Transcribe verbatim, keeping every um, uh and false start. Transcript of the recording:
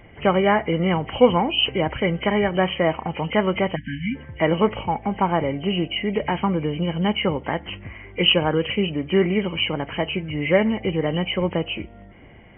Victoria est née en Provence et après une carrière d'affaires en tant qu'avocate à Paris, elle reprend en parallèle des études afin de devenir naturopathe et sera l'autrice de deux livres sur la pratique du jeûne et de la naturopathie.